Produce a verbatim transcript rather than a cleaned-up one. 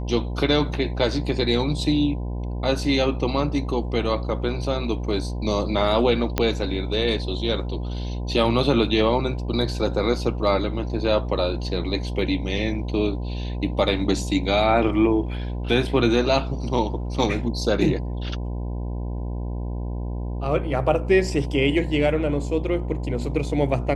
Yo creo que casi que sería un sí así automático, pero acá pensando, pues no, nada bueno puede salir de eso, ¿cierto? Si a uno se lo lleva un, ent- un extraterrestre, probablemente sea para hacerle experimentos y para investigarlo. Entonces, por ese lado, no, no me gustaría. Ahora, y aparte, si es que ellos llegaron a nosotros es porque nosotros somos bastante